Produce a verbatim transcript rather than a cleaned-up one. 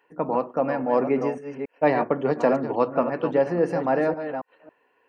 का बहुत कम है, मॉर्गेजेस का यहाँ पर जो है चलन बहुत कम है। तो जैसे जैसे हमारे